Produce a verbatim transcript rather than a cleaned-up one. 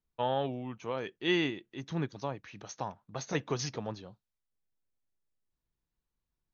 En ou tu vois, et, et, et tout, on est content, et puis basta, hein. Basta et cosy, comme on dit, hein.